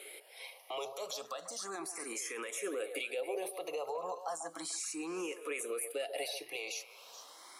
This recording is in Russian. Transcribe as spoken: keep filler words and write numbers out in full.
Мы также поддерживаем скорейшее начало переговоров по договору о запрещении производства расщепляющих.